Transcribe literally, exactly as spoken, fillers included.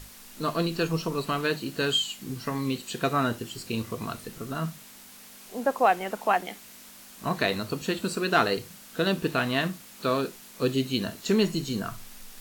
no oni też muszą rozmawiać i też muszą mieć przekazane te wszystkie informacje, prawda? Dokładnie, dokładnie. Okej, okay, no to przejdźmy sobie dalej. Kolejne pytanie to o dziedzinę. Czym jest dziedzina?